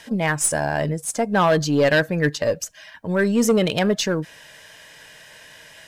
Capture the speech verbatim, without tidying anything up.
NASA and its technology at our fingertips, and we're using an amateur